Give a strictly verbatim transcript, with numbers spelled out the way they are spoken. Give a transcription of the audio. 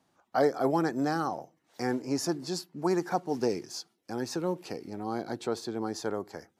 I, I want it now. And he said, just wait a couple days. And I said, okay. You know, I, I trusted him. I said, okay.